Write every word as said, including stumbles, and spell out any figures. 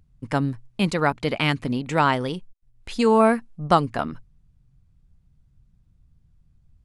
Bunkum, interrupted Anthony dryly. Pure bunkum.